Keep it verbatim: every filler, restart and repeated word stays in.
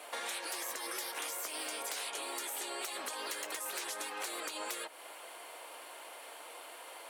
Не смогла простить, и если не была послушна, ты меня